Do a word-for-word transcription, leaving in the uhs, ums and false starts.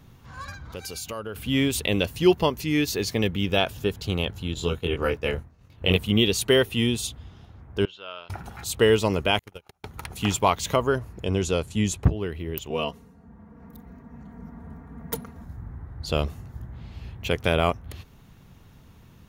That's a starter fuse, and the fuel pump fuse is going to be that fifteen amp fuse located right there. And if you need a spare fuse, there's uh, spares on the back of the fuse box cover, and there's a fuse puller here as well. So check that out.